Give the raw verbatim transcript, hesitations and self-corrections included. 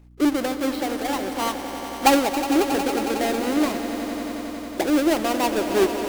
Invitation nghĩa là sao? Đây là cái clip mà tụi mình làm như thế này. Chẳng những là Manda Việt Việt